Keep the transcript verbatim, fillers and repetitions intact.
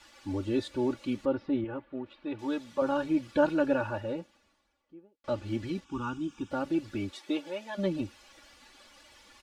मुझे store keeper से यह पूछते हुए बड़ा ही डर लग रहा है कि वे अभी भी पुरानी किताबें बेचते हैं या नहीं।